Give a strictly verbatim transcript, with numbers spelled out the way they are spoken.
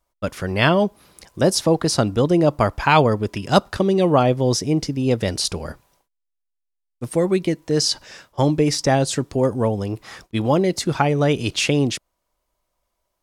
But for now, let's focus on building up our power with the upcoming arrivals into the event store. Before we get this home base status report rolling, we wanted to highlight a change